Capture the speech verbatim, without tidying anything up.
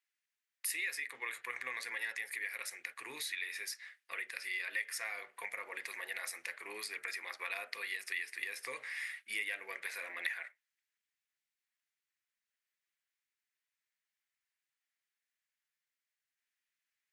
Sí, así como por por ejemplo, no sé, mañana tienes que viajar a Santa Cruz y le dices ahorita sí, Alexa, compra boletos mañana a Santa Cruz del precio más barato y esto y esto y esto, y ella lo va a empezar a manejar.